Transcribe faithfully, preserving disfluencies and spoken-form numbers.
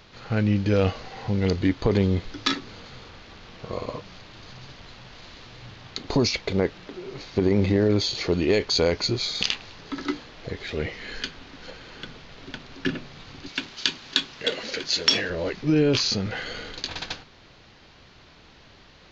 I need to, I'm going to be putting uh, push connect fitting here. This is for the X-axis. Actually, it fits in here like this, and